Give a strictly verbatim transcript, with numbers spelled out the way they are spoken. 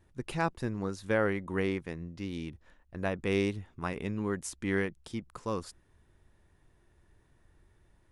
The captain was very grave indeed, and I bade my inward spirit keep close.